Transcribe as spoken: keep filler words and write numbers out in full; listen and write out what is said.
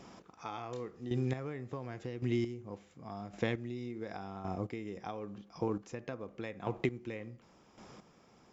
I would never inform my family of uh, family uh okay okay I would I would set up a plan outing plan